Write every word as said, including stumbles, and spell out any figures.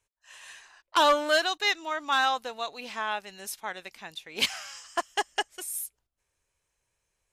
A little bit more mild than what we have in this part of the country.